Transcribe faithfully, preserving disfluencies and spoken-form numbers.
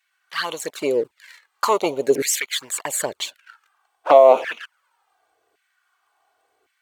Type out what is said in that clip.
How does it feel, coping with the restrictions as such? Uh,